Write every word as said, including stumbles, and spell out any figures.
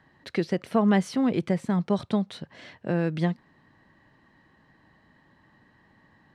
que cette formation est assez importante, heu, bien